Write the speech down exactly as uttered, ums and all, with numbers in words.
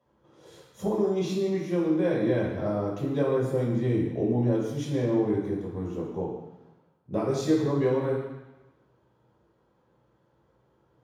손흥신님이 주셨는데, 예, 아, 김장을 해서인지 온몸이 아주 쑤시네요. 이렇게 또 보여주셨고, 나다씨가 그런 명언을